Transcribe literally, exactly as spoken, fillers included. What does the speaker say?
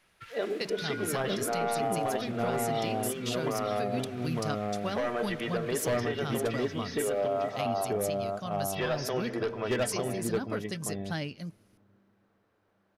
It covers up the states in its food price index, shows food went up twelve point one percent in the past twelve months. A N Z senior economist Miles Workman says there's a number of things at play in